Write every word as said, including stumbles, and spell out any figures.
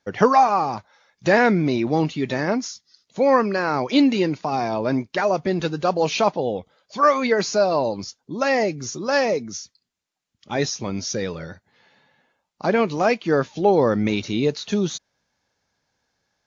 Hurrah! Damn me, won't you dance? Form now, Indian file, and gallop into the double shuffle. Throw yourselves! Legs, legs! Iceland sailor. I don't like your floor, matey, it's too